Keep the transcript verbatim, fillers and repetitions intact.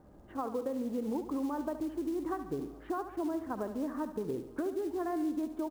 সর্বদা নিজের মুখ রুমাল বা টিস্যু দিয়ে ঢাকবেন। সব সময় সাবান দিয়ে হাত ধোবেন। প্রয়োজন ছাড়া নিজের চোখ